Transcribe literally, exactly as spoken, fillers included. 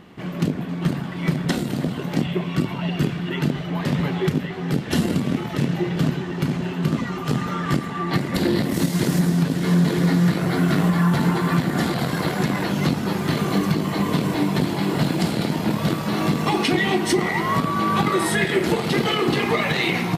Okay, I'm trying. I'm gonna see you fucking move. Get ready.